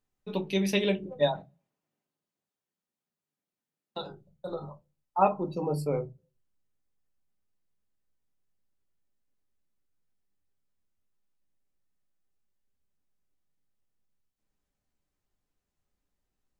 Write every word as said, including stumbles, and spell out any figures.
तुक्के भी सही लगते हैं यार। हाँ, चलो आप पूछो मुझसे।